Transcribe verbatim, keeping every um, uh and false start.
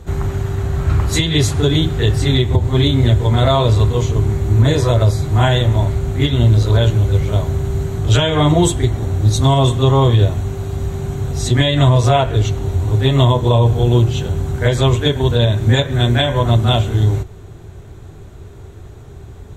Цілі століття, цілі покоління помирали за те, що ми зараз маємо вільну і незалежну державу. Бажаю вам успіху, міцного здоров'я, сімейного затишку, родинного благополуччя. Хай завжди буде мирне небо над нашою